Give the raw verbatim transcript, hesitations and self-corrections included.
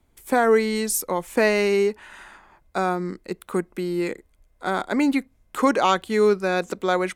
fairies or fae. Um, it could be, uh, I mean, you could argue that the Blair Witch